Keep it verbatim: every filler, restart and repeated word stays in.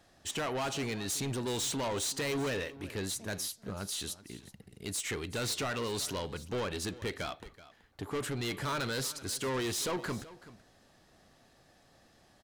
start watching it and it seems a little slow, stay with it, because that's, well, that's just, it, it's true. It does start a little slow, but boy, does it pick up. To quote from The Economist, the story is so com-